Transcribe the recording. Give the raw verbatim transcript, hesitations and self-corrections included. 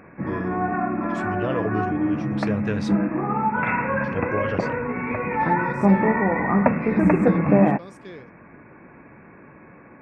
et subvenir à leurs besoins. Et je trouve que c'est intéressant. Voilà, je t'encourage à ça. Je pense que